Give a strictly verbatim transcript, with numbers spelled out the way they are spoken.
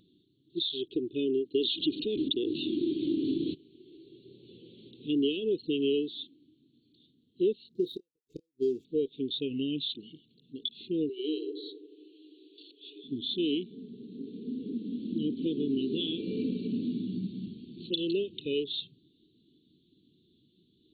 This is a component that's defective. And the other thing is, if this cable is working so nicely, and it surely is, as you can see, no problem with that. So in that case,